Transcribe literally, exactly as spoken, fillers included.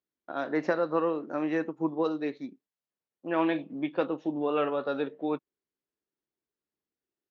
আর এছাড়া ধরো আমি যেহেতু ফুটবল দেখি, মানে অনেক বিখ্যাত ফুটবলার বা তাদের কোচ